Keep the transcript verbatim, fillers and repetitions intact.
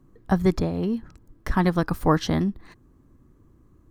of the day, kind of like a fortune.